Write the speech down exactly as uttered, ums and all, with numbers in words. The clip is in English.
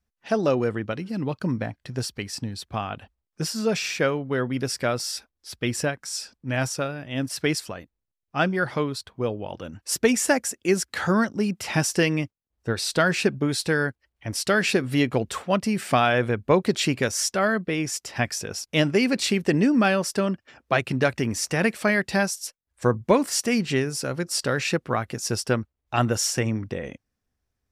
Hello everybody, and welcome back to the Space News Pod. This is a show where we discuss SpaceX, NASA, and spaceflight. I'm your host, Will Walden. SpaceX is currently testing their Starship booster and Starship Vehicle twenty-five at Boca Chica Starbase, Texas, and they've achieved a new milestone by conducting static fire tests for both stages of its Starship rocket system on the same day.